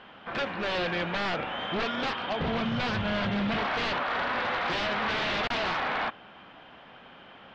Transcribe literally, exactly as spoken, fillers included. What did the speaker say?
خدنا يا نيمار، ولعهم ولعنا يا نيمار.